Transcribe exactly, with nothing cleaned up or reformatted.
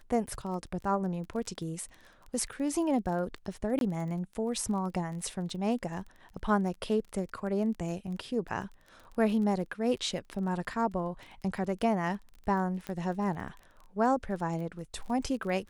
thence called Bartholomew Portuguese, was cruising in a boat of thirty men and four small guns from Jamaica upon the Cape de Corriente in Cuba, where he met a great ship from Maracaibo and Cartagena bound for the Havana, well provided with twenty great